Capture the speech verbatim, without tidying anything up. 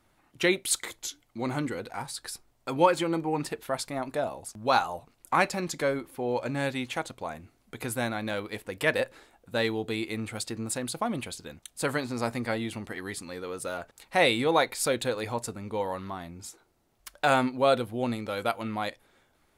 Japes one hundred asks, what is your number one tip for asking out girls? Well, I tend to go for a nerdy chatterplane, because then I know if they get it, they will be interested in the same stuff I'm interested in. So for instance, I think I used one pretty recently that was, uh, hey, you're like so totally hotter than Goron Mines. Um, word of warning though, that one might